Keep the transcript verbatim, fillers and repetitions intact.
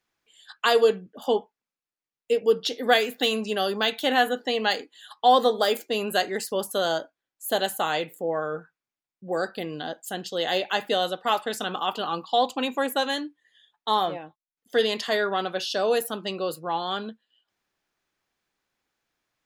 I would hope it would, right, things, you know, my kid has a thing, my, all the life things that you're supposed to set aside for work. And essentially, I, I feel as a props person, I'm often on call twenty-four seven um, yeah. for the entire run of a show. If something goes wrong,